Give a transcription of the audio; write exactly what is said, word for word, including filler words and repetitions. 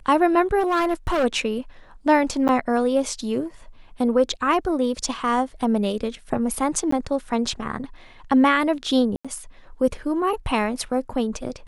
I remember a line of poetry learnt in my earliest youth, and which I believe to have emanated from a sentimental Frenchman, a man of genius, with whom my parents were acquainted,